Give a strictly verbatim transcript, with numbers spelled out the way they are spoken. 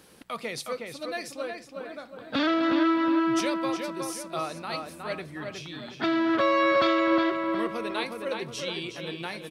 Okay, so for, okay, for the, next lick, next lick, jump up jump to this uh, ninth uh, fret of your G. We're going to play the ninth fret of the G and the ninth